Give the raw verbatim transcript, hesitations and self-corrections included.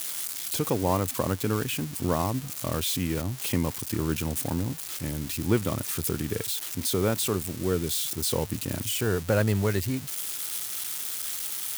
Took a lot of product iteration. Rob, our C E O, came up with the original formula, and he lived on it for thirty days. And so that's sort of where this, this all began. Sure, but I mean, where did he...